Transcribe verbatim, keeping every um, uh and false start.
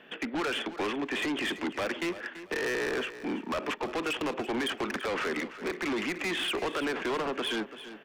στην κούραση του κόσμου, τη σύγχυση που υπάρχει, ε, αποσκοπώντας το να αποκομίσει πολιτικά ωφέλη. Επιλογή της, όταν έρθει η ώρα θα τα συζητήσει.